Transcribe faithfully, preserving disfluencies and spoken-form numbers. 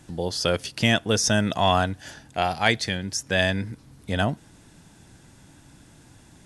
So if you can't listen on uh, iTunes, then, you know,